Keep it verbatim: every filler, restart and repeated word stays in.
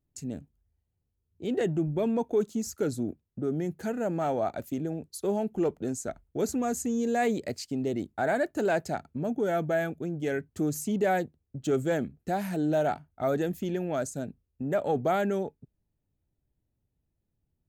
Litinin, inda dubban makoki suka zo domin karramawa a filin tsohon kulob ɗinsa, wasu ma sun yi layi a cikin dare. A ranar Talata, magoya bayan ƙungiyar Torcida Jovem ta hallara a wajen filin wasan na Urbano